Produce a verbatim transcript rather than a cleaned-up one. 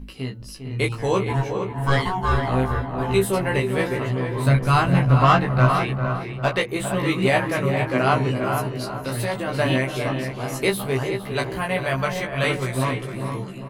kids. एक ਹੋਰ ਉੱਨੀ ਸੌ ਨੜਿਨਵੇਂ ਵਿੱਚ ਸਰਕਾਰ ਨੇ ਦਬਾ ਦਿੱਤਾ ਸੀ ਅਤੇ ਇਸ ਨੂੰ ਵੀ ਗੈਰ ਕਾਨੂੰਨੀ ਕਰਾਰ ਦਿੱਤਾ। ਦੱਸਿਆ ਜਾਂਦਾ ਹੈ ਕਿ ਇਸ ਵਿੱਚ ਲੱਖਾਂ ਨੇ ਮੈਂਬਰਸ਼ਿਪ ਲਈ ਹੋਈ ਸੀ।